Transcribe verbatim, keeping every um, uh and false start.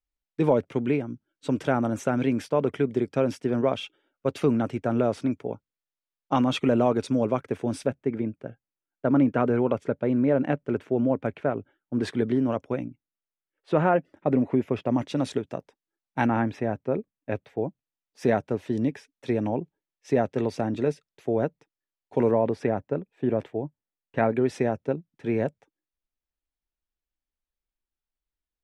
Det var ett problem som tränaren Sam Ringstad och klubbdirektören Steven Rush var tvungna att hitta en lösning på. Annars skulle lagets målvakter få en svettig vinter, där man inte hade råd att släppa in mer än ett eller två mål per kväll om det skulle bli några poäng. Så här hade de sju första matcherna slutat. Anaheim Seattle ett två, Seattle Phoenix tre noll, Seattle Los Angeles två ett, Colorado Seattle fyra två, Calgary Seattle tre ett,